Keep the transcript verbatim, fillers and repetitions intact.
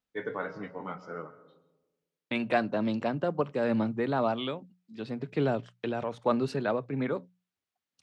¿Qué te parece mi forma de hacerlo? Me encanta, me encanta porque además de lavarlo, yo siento que el ar el arroz cuando se lava primero